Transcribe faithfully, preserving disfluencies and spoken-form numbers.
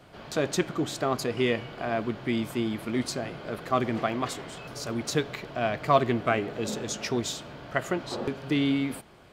So a typical starter here uh, would be the veloute of Cardigan Bay mussels. So we took uh, Cardigan Bay as, as choice preference. The